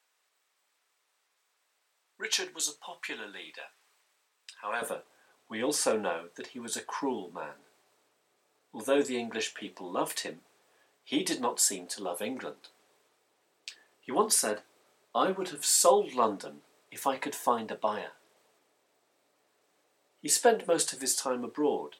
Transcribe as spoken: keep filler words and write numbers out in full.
Richard was a popular leader. However, we also know that he was a cruel man. Although the English people loved him, he did not seem to love England. He once said, "I would have sold London if I could find a buyer." He spent most of his time abroad,